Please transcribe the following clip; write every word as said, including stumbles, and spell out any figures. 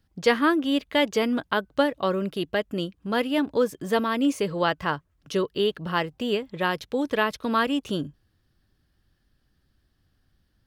जहाँगीर का जन्म अकबर और उनकी पत्नी मरियम उज़ ज़मानी से हुआ था, जो एक भारतीय राजपूत राजकुमारी थीं।